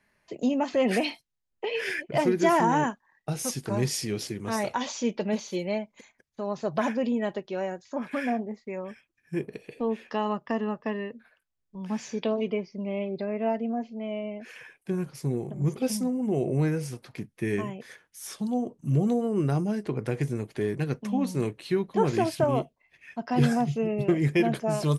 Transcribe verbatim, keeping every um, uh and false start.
言いませんね。それでじゃあ、アッシーとメッシーを知りました。はい、アッシーとメッシーね。そうそう、バブリーな時は、そうなんですよ。そうか、わかるわかる。面白いですね。いろいろありますね。で、なんかその、昔のものを思い出した時って、そのものの名前とかだけじゃなくて、なんか当時の記憶まで一緒に、わかります。なんか、